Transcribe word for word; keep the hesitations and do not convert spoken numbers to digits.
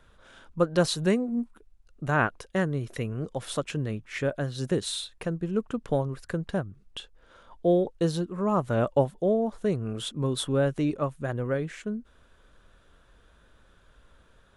But does think that anything of such a nature as this can be looked upon with contempt? Or is it rather of all things most worthy of veneration?